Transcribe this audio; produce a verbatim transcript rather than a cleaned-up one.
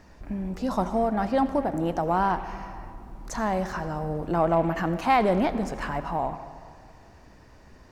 พี่ขอโทษเนาะที่ต้องพูดแบบนี้แต่ว่าใช่ค่ะเราเราเรามาทำแค่เดือนนี้เดือนสุดท้ายพอ